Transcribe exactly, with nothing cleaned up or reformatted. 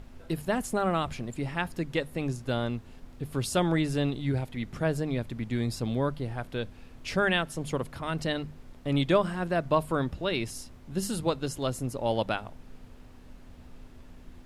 If that's not an option, if you have to get things done, if for some reason you have to be present, you have to be doing some work, you have to churn out some sort of content, and you don't have that buffer in place, this is what this lesson's all about.